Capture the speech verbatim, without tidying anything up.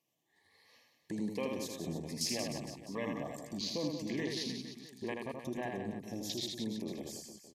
Pintores como Tiziano, Rembrandt y Santileschi la capturaron en sus pinturas.